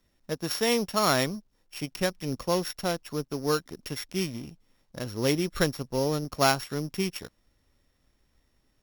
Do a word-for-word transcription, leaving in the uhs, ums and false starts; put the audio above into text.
At the same time, she kept in close touch with the work at Tuskegee as lady principal and classroom teacher.